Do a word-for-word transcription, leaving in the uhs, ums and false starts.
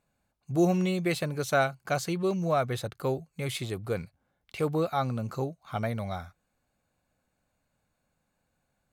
बुहुमनि बेसेन गोसा गासैबो मुवा बेसादखौ नेवसिजोबगोन थेवबो आं नोंखौ हानाय नङा।